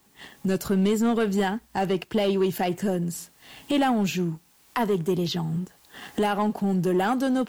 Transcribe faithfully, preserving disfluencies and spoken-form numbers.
Notre maison revient avec Play with Icons. Et là on joue avec des légendes. La rencontre de l'un de nos